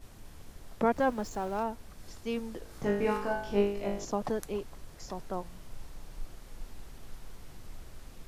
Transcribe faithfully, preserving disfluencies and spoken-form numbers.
Prata masala, steamed tapioca cake, and salted egg sotong.